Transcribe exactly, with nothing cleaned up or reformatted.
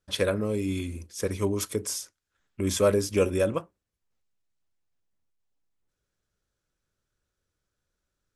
Cherano y Sergio Busquets, Luis Suárez, Jordi Alba.